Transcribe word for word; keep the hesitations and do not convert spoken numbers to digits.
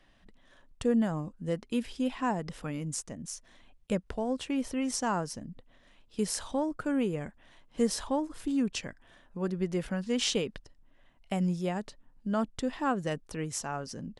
to know that if he had, for instance, a paltry three thousand, his whole career, his whole future would be differently shaped, and yet not to have that three thousand,